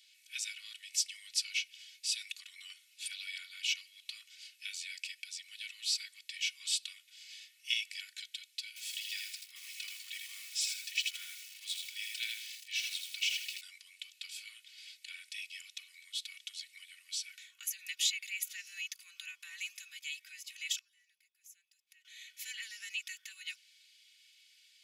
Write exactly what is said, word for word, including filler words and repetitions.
ezerharmincnyolcas Szent Korona felajánlása óta ez jelképezi Magyarországot, és azt a éggel kötött frigyet, amit akkoriban Szent István hozott létre, és azóta senki nem bontotta föl, tehát égi hatalomhoz tartozik Magyarország. Az ünnepség résztvevőit Kondora Bálint, a megyei közgyűlés alelnöke köszöntötte. Felelevenítette, hogy a